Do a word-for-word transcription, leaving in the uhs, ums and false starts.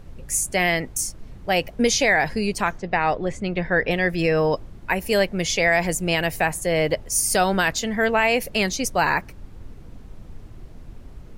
extent, like Mishara, who you talked about, listening to her interview, I feel like Mishara has manifested so much in her life, and she's Black.